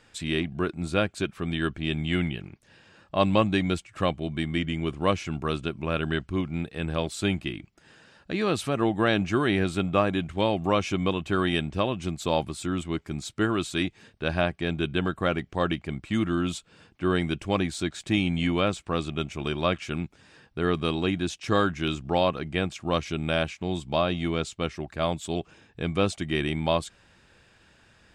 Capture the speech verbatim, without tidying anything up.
Britain's exit from the European Union. On Monday, Mister Trump will be meeting with Russian President Vladimir Putin in Helsinki. A U S federal grand jury has indicted twelve Russian military intelligence officers with conspiracy to hack into Democratic Party computers during the twenty sixteen U S presidential election. They are the latest charges brought against Russian nationals by U S special counsel investigating Moscow.